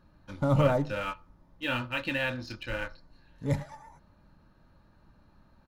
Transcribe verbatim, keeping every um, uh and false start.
All but, right. Uh, you know, I can add and subtract. Yeah.